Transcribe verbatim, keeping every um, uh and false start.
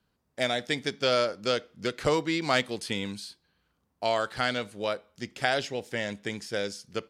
And I think that the the the Kobe Michael teams are kind of what the casual fan thinks as the